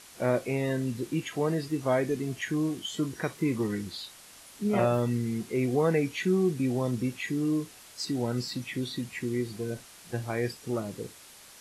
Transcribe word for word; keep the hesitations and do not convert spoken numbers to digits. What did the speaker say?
uh, and each one is divided in two subcategories. Yes. Um, A one, A two, B one, B two, C one, C two. C two is the, the highest level.